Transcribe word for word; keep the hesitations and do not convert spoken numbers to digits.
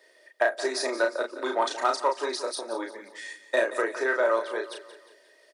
Uh, policing that uh, we want to transport police. That's something we've been uh, very clear about all through